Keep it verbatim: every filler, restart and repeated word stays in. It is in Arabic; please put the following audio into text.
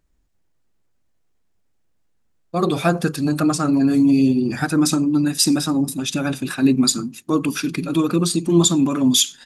برضه حتة إن أنت مثلا يعني حتى مثلا إن أنا نفسي مثلا مثلا أشتغل في الخليج مثلا برضه في شركة أدوية كده، بس يكون مثلا بره مصر.